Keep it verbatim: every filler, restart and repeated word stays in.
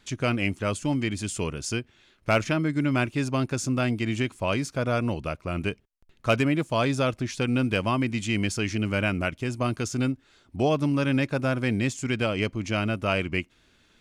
Çıkan enflasyon verisi sonrası, Perşembe günü Merkez Bankası'ndan gelecek faiz kararına odaklandı. Kademeli faiz artışlarının devam edeceği mesajını veren Merkez Bankası'nın bu adımları ne kadar ve ne sürede yapacağına dair beklenti